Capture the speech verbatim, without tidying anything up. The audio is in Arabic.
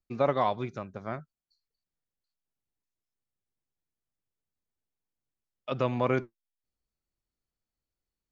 لدرجه عبيطه، انت فاهم. دمرت.